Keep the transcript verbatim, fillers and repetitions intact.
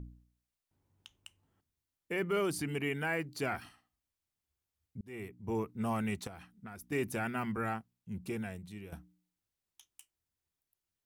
Ebe osimiri Niger dị bụ n'Ọnịcha na steeti Anambra nke Nigeria.